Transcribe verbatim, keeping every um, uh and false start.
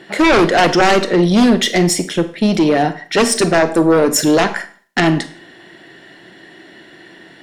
Could, I'd write a huge encyclopedia just about the words luck and